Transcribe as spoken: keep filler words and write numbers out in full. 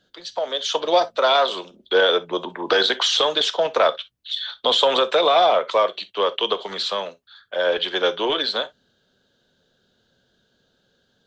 principalmente sobre o atraso é, do, do, da execução desse contrato. Nós fomos até lá, claro que toda a comissão é, de vereadores, né,